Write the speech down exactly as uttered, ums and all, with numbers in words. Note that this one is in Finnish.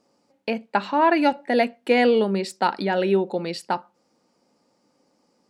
että harjoittele kellumista ja liukumista.